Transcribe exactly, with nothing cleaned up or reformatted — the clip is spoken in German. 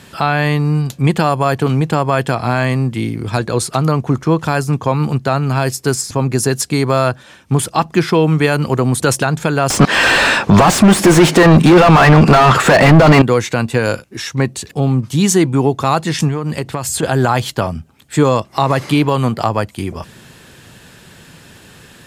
ein Mitarbeiter und Mitarbeiter ein, die halt aus anderen Kulturkreisen kommen und dann heißt es vom Gesetzgeber, muss abgeschoben werden oder muss das Land verlassen. Was müsste sich denn Ihrer Meinung nach verändern in Deutschland, Herr Schmidt, um diese bürokratischen Hürden etwas zu erleichtern für Arbeitgeberinnen und Arbeitgeber?